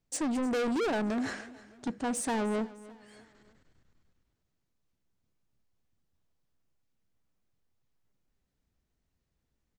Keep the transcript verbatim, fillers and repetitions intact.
de um da Eliana que passava.